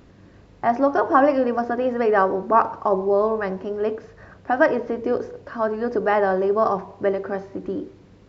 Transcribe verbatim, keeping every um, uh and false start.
as local public universities make their mark on world ranking leagues private institutes continue to bear the label of mediocrity